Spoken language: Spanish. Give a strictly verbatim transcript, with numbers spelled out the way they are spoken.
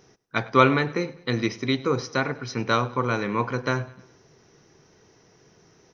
Actualmente, el distrito está representado por la Demócrata